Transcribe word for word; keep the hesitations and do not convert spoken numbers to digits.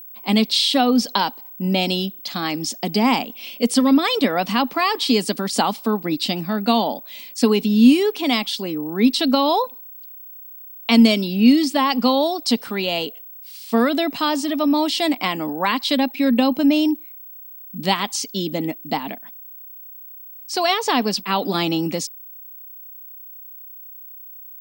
And it shows up many times a day. It's a reminder of how proud she is of herself for reaching her goal. So if you can actually reach a goal and then use that goal to create further positive emotion and ratchet up your dopamine, that's even better. So as I was outlining this